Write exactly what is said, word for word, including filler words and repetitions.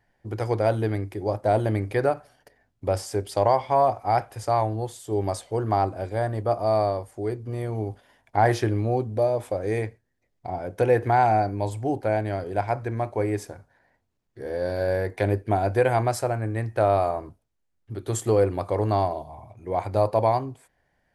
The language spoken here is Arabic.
بتاخد اقل من ك... وقت اقل من كده. بس بصراحة قعدت ساعة ونص ومسحول مع الاغاني بقى في ودني وعايش المود بقى فايه. ع- طلعت معايا مظبوطة يعني الى حد ما كويسة. آه، كانت مقاديرها مثلا ان انت بتسلق المكرونة لوحدها طبعا.